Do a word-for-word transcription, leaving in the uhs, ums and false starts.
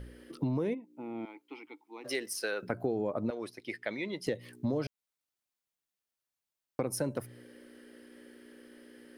Мы, э, тоже как владельцы такого одного из таких комьюнити, можем процентов